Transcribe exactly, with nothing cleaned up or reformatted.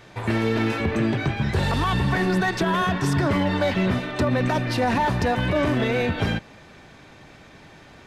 My friends, they tried to school me, told me that you had to fool me.